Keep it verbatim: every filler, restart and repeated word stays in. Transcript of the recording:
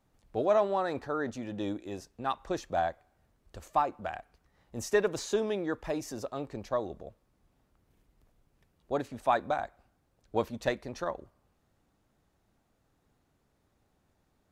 But what I want to encourage you to do is not push back, to fight back. Instead of assuming your pace is uncontrollable, what if you fight back? What if you take control?